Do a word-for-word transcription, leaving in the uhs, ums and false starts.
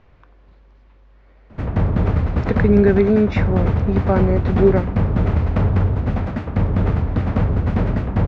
Так и не говори ничего, ебаная ты дура.